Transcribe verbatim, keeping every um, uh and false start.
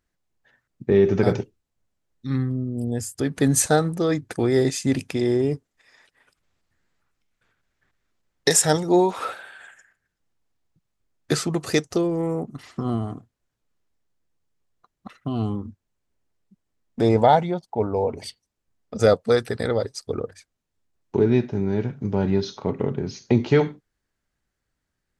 Eh, te toca a Ah, ti. mm, estoy pensando y te voy a decir que es algo, es un objeto mm, mm, de varios colores. O sea, puede tener varios colores. Puede tener varios colores. ¿En qué?